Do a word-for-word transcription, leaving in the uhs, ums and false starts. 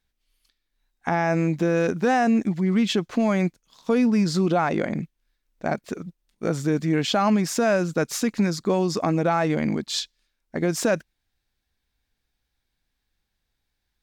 And uh, then we reach a point, choili zu rayon, that, as the Yerushalmi says, that sickness goes on rayon, which, like I said,